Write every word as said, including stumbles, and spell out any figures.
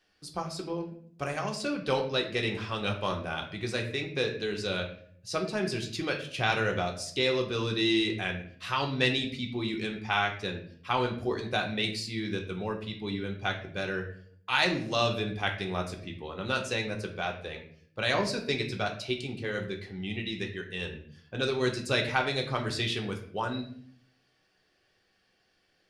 is possible, but I also don't like getting hung up on that because I think that there's a sometimes there's too much chatter about scalability and how many people you impact and how important that makes you, that the more people you impact, the better. I love impacting lots of people, and I'm not saying that's a bad thing, but I also think it's about taking care of the community that you're in. In other words, it's like having a conversation with one